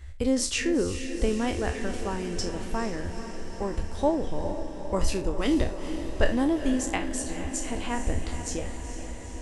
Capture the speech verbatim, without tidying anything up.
It is true, they might let her fly into the fire, or the coal hole, or through the window, but none of these accidents had happened as yet.